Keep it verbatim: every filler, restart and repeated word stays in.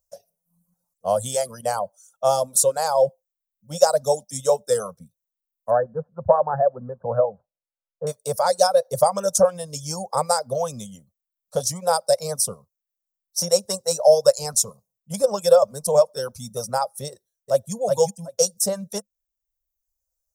Oh, he angry now. Um, so now we got to go through your therapy. All right. This is the problem I have with mental health. If, if I got it, if I'm going to turn into you, I'm not going to you because you're not the answer. See, they think they all the answer. You can look it up. Mental health therapy does not fit. Like you will like go you, through eight, ten, fifteen.